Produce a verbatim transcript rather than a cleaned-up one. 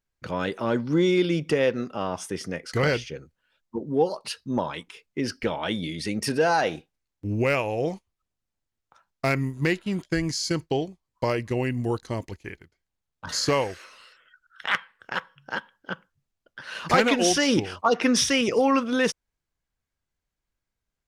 I, I really daren't ask this next Go question. Ahead. But what mic is Guy using today? Well, I'm making things simple by going more complicated. So I can see, school. I can see all of the listeners